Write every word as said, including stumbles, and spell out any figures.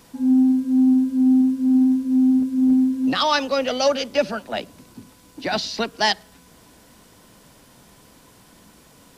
Now I'm going to load it differently. Just slip that